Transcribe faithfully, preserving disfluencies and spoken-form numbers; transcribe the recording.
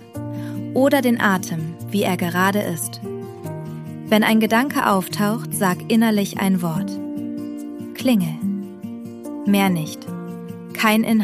Oder den Atem, wie er gerade ist. Wenn ein Gedanke auftaucht, sag innerlich ein Wort. Klingel. Mehr nicht. Kein Inhalt.